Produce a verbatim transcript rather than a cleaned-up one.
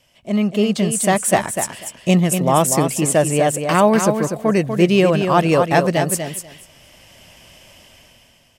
and engage in sex acts. In his lawsuit, he says he has hours of recorded video and audio evidence